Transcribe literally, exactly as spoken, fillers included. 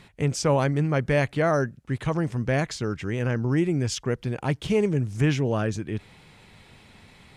And so I'm in my backyard recovering from back surgery, and I'm reading this script, and I can't even visualize it. it